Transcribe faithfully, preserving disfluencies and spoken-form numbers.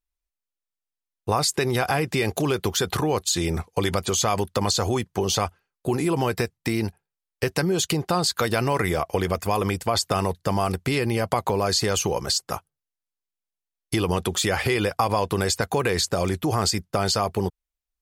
Lasten ja äitien kuljetukset Ruotsiin olivat jo saavuttamassa huippunsa, kun ilmoitettiin, että myöskin Tanska ja Norja olivat valmiit vastaanottamaan pieniä pakolaisia Suomesta. Ilmoituksia heille avautuneista kodeista oli tuhansittain saapunut